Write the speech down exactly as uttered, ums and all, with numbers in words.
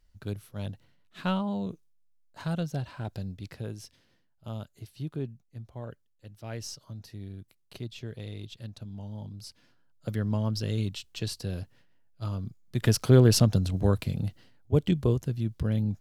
good friend. How how does that happen? Because uh, if you could impart advice onto kids your age and to moms of your mom's age, just to um, because clearly something's working. What do both of you bring